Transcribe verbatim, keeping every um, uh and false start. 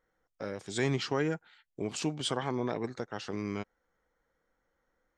آه، في ذهني شوية. ومبسوط بصراحة إن أنا قابلتك عشان